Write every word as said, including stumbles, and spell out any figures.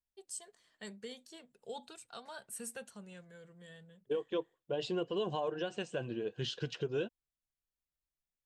için hani belki odur ama sesi de tanıyamıyorum yani. Yok yok. Ben şimdi hatırladım. Haruncan seslendiriyor. Hış Hıçkıdığı.